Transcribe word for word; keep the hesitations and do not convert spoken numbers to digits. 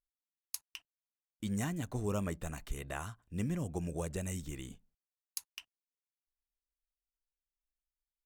Inyanya kũhũra maita na kenda nĩ mĩrongo mũgwanja na igĩrĩ.